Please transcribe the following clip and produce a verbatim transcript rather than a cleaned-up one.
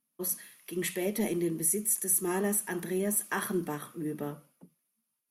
ging später in den Besitz des Malers Andreas Achenbach über.